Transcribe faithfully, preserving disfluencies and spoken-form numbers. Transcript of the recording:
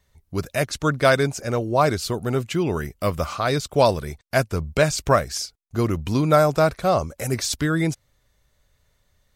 with expert guidance and a wide assortment of jewelry of the highest quality at the best price. Go to Blue Nile dot com and experience